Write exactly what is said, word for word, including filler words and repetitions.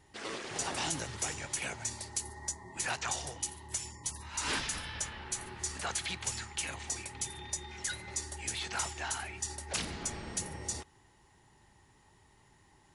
Abandoned by your parents, without a home, without people to care for you. You should have died.